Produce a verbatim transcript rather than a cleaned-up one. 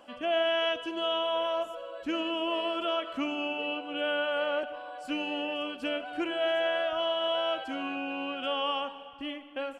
Tetna tura cumre sulce creatura die